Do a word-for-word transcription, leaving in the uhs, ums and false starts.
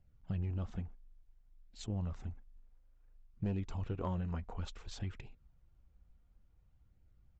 I knew nothing, saw nothing, merely tottered on in my quest for safety.